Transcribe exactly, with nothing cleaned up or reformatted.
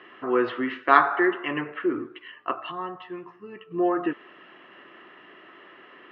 was refactored and improved upon to include more